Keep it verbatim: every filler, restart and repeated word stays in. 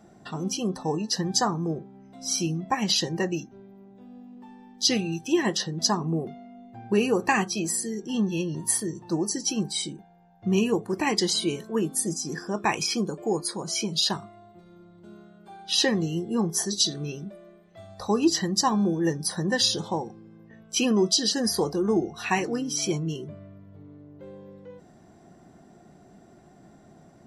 堂进头一层帐幕，行拜神的礼。至于第二层帐幕，唯有大祭司一年一次独自进去，没有不带着血为自己和百姓的过错献上。圣灵用此指明，头一层帐幕冷存的时候，进入至圣所的路还未显明。